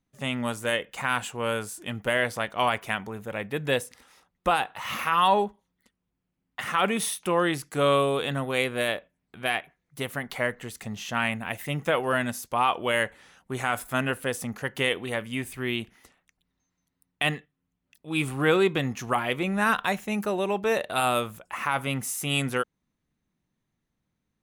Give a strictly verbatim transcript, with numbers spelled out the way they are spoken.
thing was that Cash was embarrassed, like, oh, I can't believe that I did this. But how how do stories go in a way that that different characters can shine? I think that we're in a spot where we have Thunderfist and Cricket, we have you three, and we've really been driving that, I think, a little bit of having scenes or